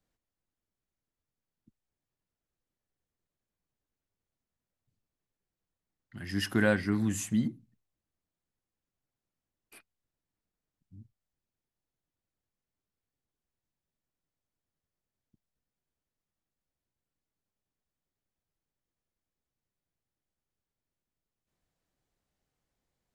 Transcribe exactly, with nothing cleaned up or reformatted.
Jusque-là, je vous suis.